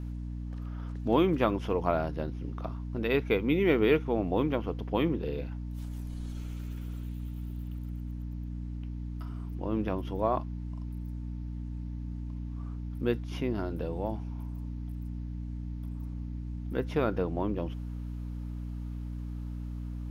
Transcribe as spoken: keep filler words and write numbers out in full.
모임 장소로 가야 하지 않습니까? 근데 이렇게 미니맵에 이렇게 보면 모임 장소가 또 보입니다. 이게 모임 장소가 매칭하는 데고, 매칭하는 데가 모임 장소.